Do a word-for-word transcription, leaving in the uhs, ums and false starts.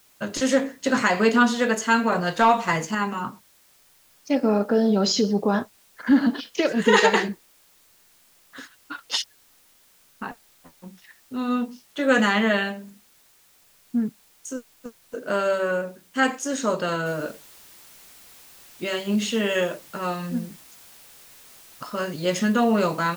呃，就是这个海龟汤是这个餐馆的招牌菜吗？这个跟游戏无关，这个对关。海，嗯，这个男人嗯，呃，他自首的原因是，嗯，嗯和野生动物有关